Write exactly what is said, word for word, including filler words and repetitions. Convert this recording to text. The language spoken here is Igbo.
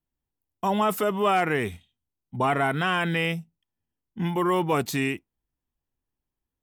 ọnwa Febụwarị gbara naanị mkpụrụ ụbọchị